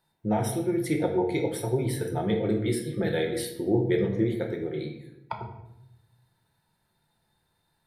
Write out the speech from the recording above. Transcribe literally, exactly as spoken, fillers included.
Následující tabulky obsahují seznamy olympijských medailistů v jednotlivých kategoriích.